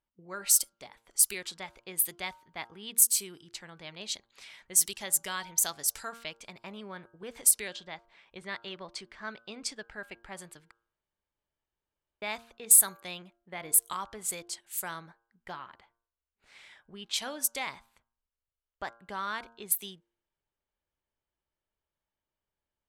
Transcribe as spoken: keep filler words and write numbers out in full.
worst death. Spiritual death is the death that leads to eternal damnation. This is because God himself is perfect, and anyone with spiritual death is not able to come into the perfect presence of God. Death is something that is opposite from God. We chose death, but God is the